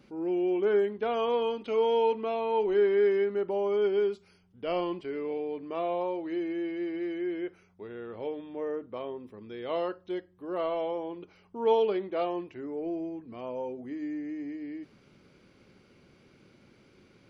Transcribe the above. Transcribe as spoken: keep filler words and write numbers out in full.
Rolling down to old Maui, me boys, down to old Maui. We're homeward bound from the Arctic ground, rolling down to old Maui.